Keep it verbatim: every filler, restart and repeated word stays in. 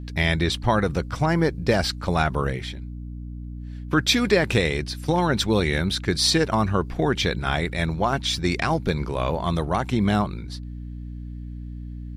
and is part of the Climate Desk collaboration. For two decades, Florence Williams could sit on her porch at night and watch the alpenglow on the Rocky Mountains.